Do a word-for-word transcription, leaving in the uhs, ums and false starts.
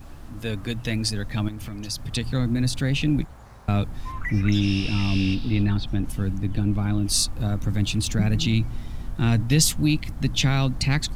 the good things that are coming from this particular administration. We about the um, the announcement for the gun violence uh, prevention strategy. Uh, this week, the child tax